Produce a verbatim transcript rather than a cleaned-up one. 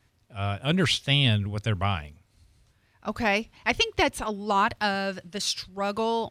uh, understand what they're buying. Okay. I think that's a lot of the struggle